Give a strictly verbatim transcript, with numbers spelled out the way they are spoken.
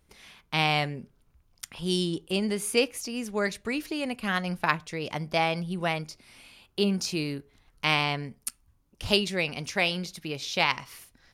Um, he, in the sixties, worked briefly in a canning factory, and then he went into um, catering and trained to be a chef.